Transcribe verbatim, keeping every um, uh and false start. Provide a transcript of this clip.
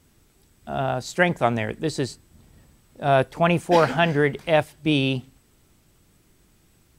uh, strength on there. This is uh, twenty-four hundred F B